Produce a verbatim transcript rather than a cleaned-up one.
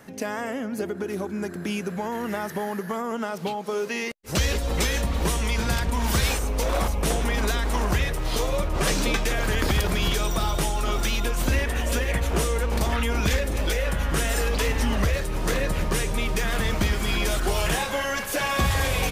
Times everybody hoping they could be the one. I was born to run, I was born for this. Whip, whip, run me like a racehorse, pull me like a ripcord, break me down and build me up. I wanna be the slip, slip, word upon your lip, lip, rather than you rip, rip, break me down and build me up. Whatever it takes.